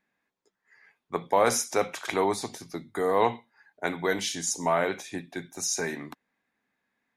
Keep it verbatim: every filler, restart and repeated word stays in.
The boy stepped closer to the girl, and when she smiled he did the same.